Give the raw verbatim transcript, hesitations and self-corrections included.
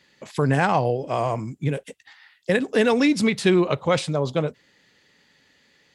for now, um, you know, and it, and it leads me to a question that was going to,